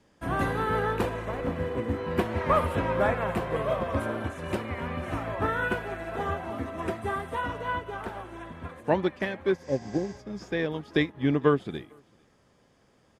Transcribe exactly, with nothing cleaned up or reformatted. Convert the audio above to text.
From the campus of Winston-Salem State University,